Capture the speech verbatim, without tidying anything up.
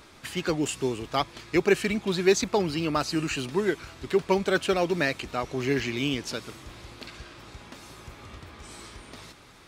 Fica gostoso, tá? Eu prefiro inclusive esse pãozinho macio do cheeseburger do que o pão tradicional do Mac, tá? Com gergelim, etcétera.